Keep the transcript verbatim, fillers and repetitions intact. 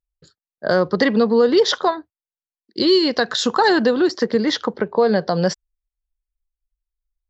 Е, потрібно було ліжко, і так шукаю, дивлюсь, таке ліжко прикольне, там не